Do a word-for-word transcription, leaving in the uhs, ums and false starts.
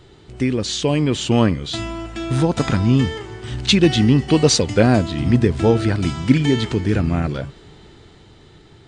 Tê-la só em meus sonhos. Volta pra mim, tira de mim toda a saudade e me devolve a alegria de poder amá-la.